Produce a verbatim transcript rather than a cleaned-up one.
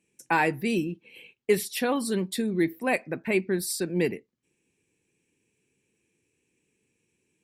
I V is chosen to reflect the papers submitted.